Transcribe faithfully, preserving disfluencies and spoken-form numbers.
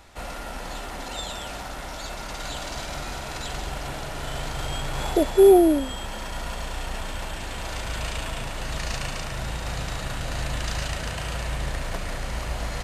Woohoo!